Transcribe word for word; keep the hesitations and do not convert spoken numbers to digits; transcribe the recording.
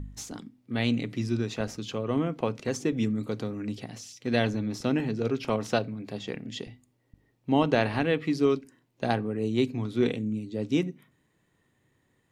و این اپیزود شصت و چهارم پادکست بیومکاترونیک است که در زمستان هزار و چهارصد منتشر میشه. ما در هر اپیزود درباره یک موضوع علمی جدید